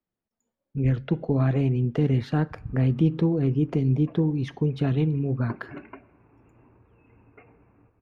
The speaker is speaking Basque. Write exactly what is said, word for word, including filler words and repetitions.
Gertukoaren interesak gainditu egiten ditu hizkuntzaren mugak.